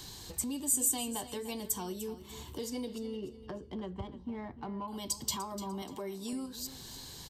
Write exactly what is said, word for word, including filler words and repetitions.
To me, this is saying that they're going to tell you there's going to be a, an event here, a moment, a tower moment, where you